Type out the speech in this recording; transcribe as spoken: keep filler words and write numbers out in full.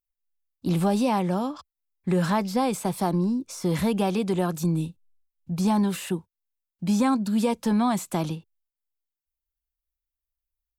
Il voyait alors le Raja et sa famille se régaler de leur dîner, bien au chaud, bien douillettement installés.